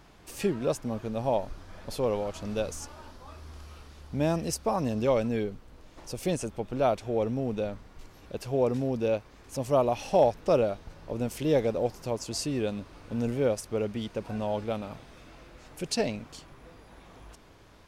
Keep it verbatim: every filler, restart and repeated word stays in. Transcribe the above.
Fulaste man kunde ha, och så har det varit sedan dess. Men i Spanien där jag är nu så finns ett populärt hårmode. Ett hårmode som för alla hatare av den flegade åttiotalsfrisyren och nervöst börjar bita på naglarna. För tänk,